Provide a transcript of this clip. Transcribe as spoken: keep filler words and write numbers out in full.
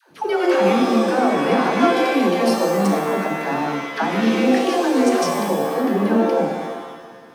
"폭력은 당연하니까 왜 아무한테도 얘기할 수 없는지 알 것 같다. 나는 일을 크게 만든 자신도 없고 능력도 없고